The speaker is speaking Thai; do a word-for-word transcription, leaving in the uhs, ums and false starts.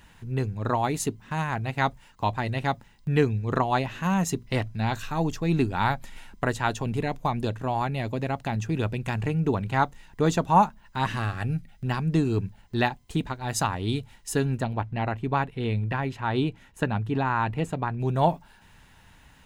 หนึ่งร้อยสิบห้านะครับขออภัยนะครับหนึ่งร้อยห้าสิบเอ็ดนะเข้าช่วยเหลือประชาชนที่รับความเดือดร้อนเนี่ยก็ได้รับการช่วยเหลือเป็นการเร่งด่วนครับโดยเฉพาะอาหารน้ำดื่มและที่พักอาศัยซึ่งจังหวัดนราธิวาสเองได้ใช้สนามกีฬาเทศบาลมูโนะ